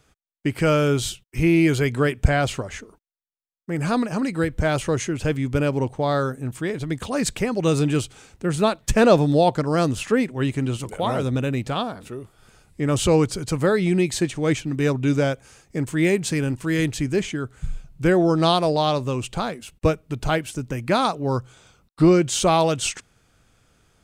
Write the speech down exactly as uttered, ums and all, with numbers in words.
because he is a great pass rusher. I mean, how many how many great pass rushers have you been able to acquire in free agency? I mean, Calais Campbell doesn't just – there's not ten of them walking around the street where you can just acquire yeah, them at any time. True. You know, so it's it's a very unique situation to be able to do that in free agency. And in free agency this year, there were not a lot of those types. But the types that they got were good, solid –